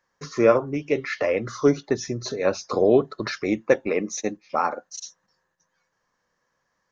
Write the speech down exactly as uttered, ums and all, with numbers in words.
Die eiförmigen Steinfrüchte sind zuerst rot und später glänzend schwarz.